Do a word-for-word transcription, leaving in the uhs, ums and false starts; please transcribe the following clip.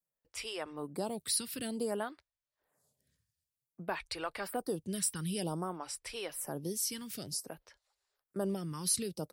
Temuggar också för den delen. Bertil har kastat ut nästan hela mammas teservis genom fönstret. Men mamma har slutat